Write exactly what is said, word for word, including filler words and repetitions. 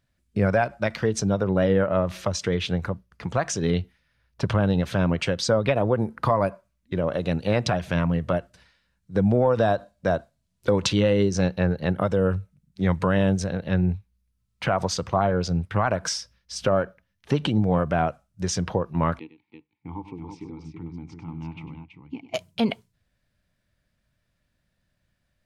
you know, that, that creates another layer of frustration and co- complexity to planning a family trip. So again, I wouldn't call it, you know, again, anti-family, but the more that, that O T As and, and, and other, you know, brands and, and travel suppliers and products start thinking more about this important market, it, it, hopefully we'll see those improvements come naturally. Yeah, and